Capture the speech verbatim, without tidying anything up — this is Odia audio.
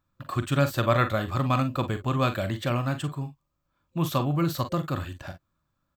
ଖୁଚୁରା ସେବାର ଡ୍ରାଇଭରମାନଙ୍କ ବେପରୁଆ ଗାଡ଼ି ଚାଳନା ଯୋଗୁଁ ମୁଁ ସବୁବେଳେ ସତର୍କ ରହିଥାଏ।